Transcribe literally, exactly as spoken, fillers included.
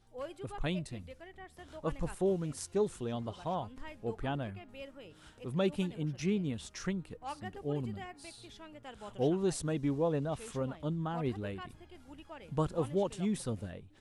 of painting, of performing skillfully on the harp or piano, of making ingenious trinkets and ornaments. All this may be well enough for an unmarried lady, but of what use are they